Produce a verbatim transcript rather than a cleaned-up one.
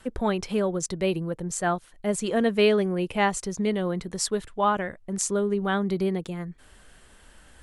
A point Hale was debating with himself as he unavailingly cast his minnow into the swift water and slowly wound it in again.